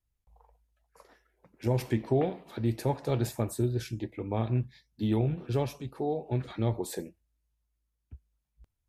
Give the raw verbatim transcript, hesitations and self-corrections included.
Georges-Picot war die Tochter des französischen Diplomaten Guillaume Georges-Picot und einer Russin.